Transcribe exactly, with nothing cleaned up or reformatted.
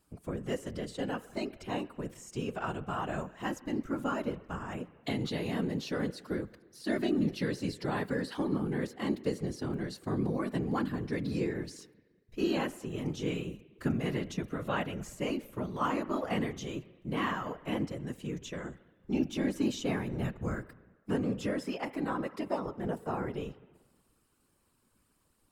For this edition of Think Tank with Steve Adubato has been provided by N J M Insurance Group, serving New Jersey's drivers, homeowners, and business owners for more than one hundred years. P S E and G, committed to providing safe, reliable energy now and in the future. New Jersey Sharing Network, the New Jersey Economic Development Authority.